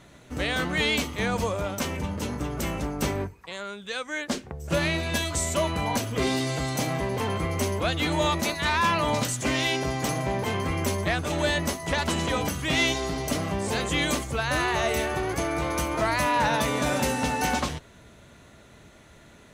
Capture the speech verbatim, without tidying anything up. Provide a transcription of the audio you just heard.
Mary ever, and everything looks so complete when you're walking out on the street and the wind catches your feet, sends you flying, crying.